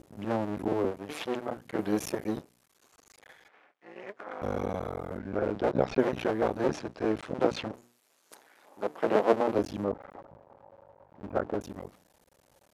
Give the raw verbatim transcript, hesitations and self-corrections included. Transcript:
bien au niveau euh, des films que des séries. Euh, la dernière série que j'ai regardée, c'était Fondation, d'après les romans d'Asimov, d'Isaac Asimov.